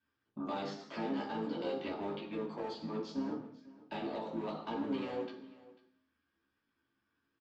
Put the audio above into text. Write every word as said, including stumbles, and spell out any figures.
Weist keine andere der heutigen Kursmünzen ein auch nur annähernd